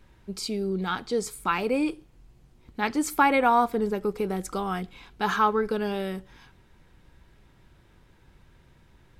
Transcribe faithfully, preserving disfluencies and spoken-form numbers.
to not just fight it, not just fight it off and it's like, okay, that's gone, but how we're gonna